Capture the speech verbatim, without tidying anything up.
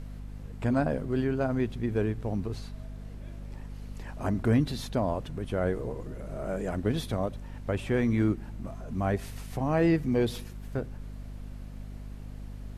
Can I, will you allow me to be very pompous? I'm going to start, which I, uh, I'm going to start by showing you my five most